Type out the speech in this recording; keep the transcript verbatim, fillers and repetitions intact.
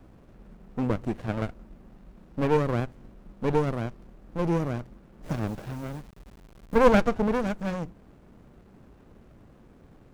มึงบอกกี่ครั้งละไม่ได้รักไม่ได้รักไม่ได้รักสามครั้งแล้วไม่ได้รักก็คือไม่ได้รักไง